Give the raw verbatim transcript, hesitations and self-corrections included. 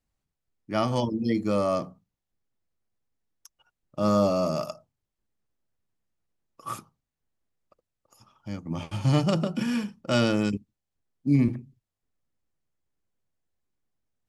然后那个呃还有什么？呃嗯，